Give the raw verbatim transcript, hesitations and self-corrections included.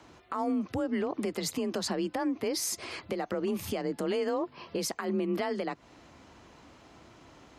a un pueblo de trescientos habitantes de la provincia de Toledo, es Almendral de la